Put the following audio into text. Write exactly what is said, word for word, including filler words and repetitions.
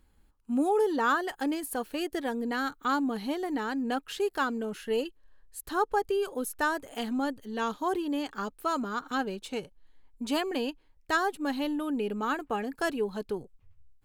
મૂળ લાલ અને સફેદ રંગના આ મહેલના નકશીકામનો શ્રેય સ્થપતિ ઉસ્તાદ અહેમદ લાહોરીને આપવામાં આવે છે, જેમણે તાજ મહેલનું નિર્માણ પણ કર્યું હતું.